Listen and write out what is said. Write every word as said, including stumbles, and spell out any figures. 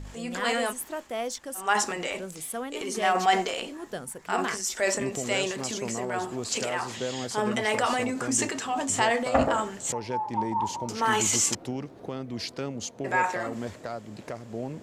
Em áreas estratégicas, last Monday. Transição energética e mudança climática. Um Congresso Nacional, as duas casas deram essa um, demonstração. Um, projeto de lei dos combustíveis do futuro, quando estamos por votar o mercado de carbono.